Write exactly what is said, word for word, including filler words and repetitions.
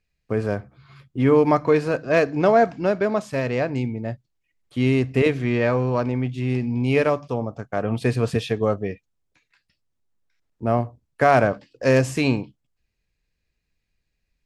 Pois é. E uma coisa, é, não é, não é bem uma série, é anime, né? Que teve é o anime de Nier Automata, cara. Eu não sei se você chegou a ver. Não? Cara, é assim,